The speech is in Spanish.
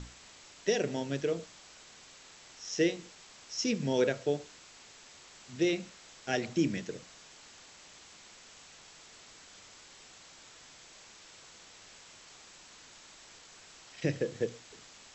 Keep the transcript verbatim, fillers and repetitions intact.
termómetro, C, sismógrafo, D, altímetro.